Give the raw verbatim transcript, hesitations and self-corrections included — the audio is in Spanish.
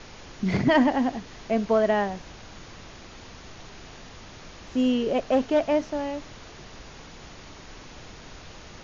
Empoderadas. Sí, e- es que eso es.